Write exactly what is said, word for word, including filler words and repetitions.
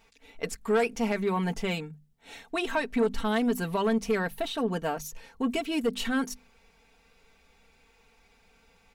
It's great to have you on the team. We hope your time as a volunteer official with us will give you the chance